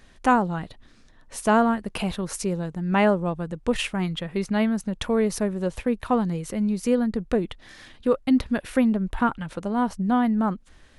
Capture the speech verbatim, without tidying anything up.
Starlight. Starlight the cattle stealer, the mail robber, the bushranger, whose name is notorious over the three colonies and New Zealand to boot, your intimate friend and partner for the last nine months.